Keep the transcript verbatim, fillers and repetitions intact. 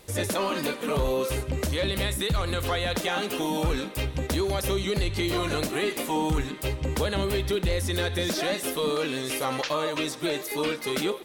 Say on the clothes. Tell me I say on the fire can't cool. You are so unique, you not grateful. When I'm with you, that's not stressful. So I'm always grateful to you.